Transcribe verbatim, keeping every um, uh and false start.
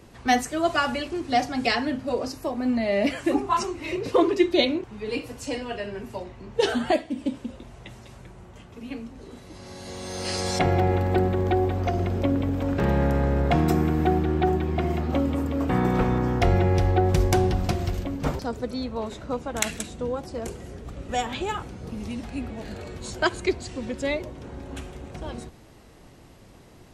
Man skriver bare, hvilken plads man gerne vil på, og så får man, øh, får man, bare nogle penge. får man de penge. Vi vil ikke fortælle, hvordan man får dem. Nej. Så fordi vores kufferter er for store til at være her i en lille pink rum, så skal vi sgu betale. Så er det